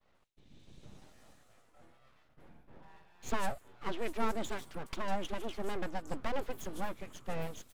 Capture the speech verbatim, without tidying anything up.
So, as we draw this up to a close, let us remember that the benefits of work experience